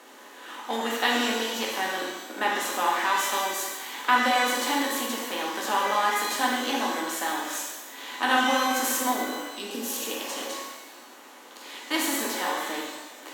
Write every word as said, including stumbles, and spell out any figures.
or with only immediate members of our households, and there is a tendency to feel that our lives are turning in on themselves, and our worlds are small, inconspicuous. This isn't healthy.